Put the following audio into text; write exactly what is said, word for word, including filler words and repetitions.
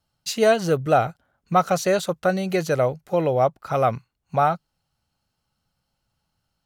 मैचआ जोबब्ला माखासे सप्तानि गेजेराव फल' आप खालाम मा